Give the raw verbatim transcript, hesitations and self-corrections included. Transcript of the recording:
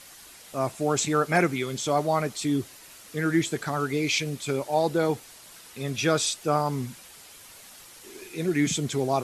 uh, for us here at Meadowview. And so I wanted to introduce the congregation to Aldo and just um, introduce them to a lot of